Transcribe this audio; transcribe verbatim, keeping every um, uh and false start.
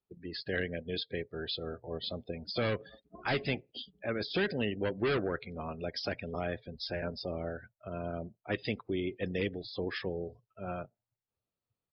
would be staring at newspapers or, or something. So I think uh, certainly what we're working on, like Second Life and Sansar, um, I think we enable social uh,